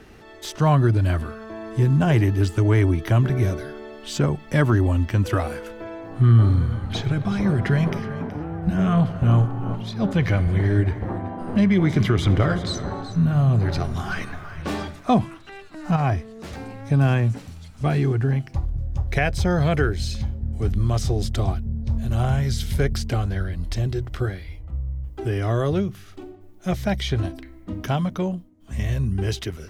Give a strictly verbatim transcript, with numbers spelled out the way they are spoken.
Stronger than ever, united is the way we come together, so everyone can thrive. Hmm, should I buy her a drink? No, no, she'll think I'm weird. Maybe we can throw some darts? No, there's a line. Oh, hi. Can I buy you a drink? Cats are hunters with muscles taut and eyes fixed on their intended prey. They are aloof, affectionate, comical, and mischievous.